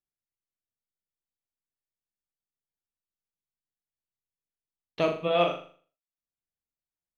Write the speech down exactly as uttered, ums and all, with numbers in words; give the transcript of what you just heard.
طب